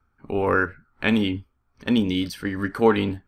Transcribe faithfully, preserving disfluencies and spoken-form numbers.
or any any needs for your recording